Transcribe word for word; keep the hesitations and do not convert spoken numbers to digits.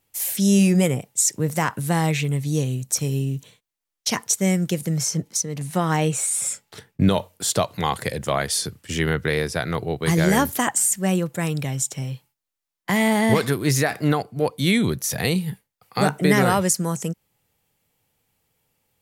few minutes with that version of you to chat to them, give them some, some advice. Not stock market advice, presumably. Is that not what we're I going? I love that's where your brain goes to. Uh, what, is that not what you would say? Well, no, like... I was more thinking